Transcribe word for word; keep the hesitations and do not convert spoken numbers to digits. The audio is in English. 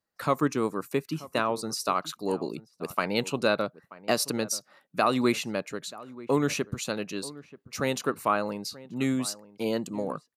coverage of over fifty thousand stocks globally with financial data, estimates, valuation metrics, ownership percentages, transcript filings, news, and more.